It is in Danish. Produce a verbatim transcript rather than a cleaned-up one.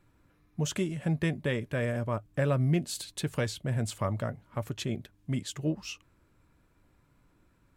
Måske han den dag, da jeg var allermindst tilfreds med hans fremgang, har fortjent mest ros.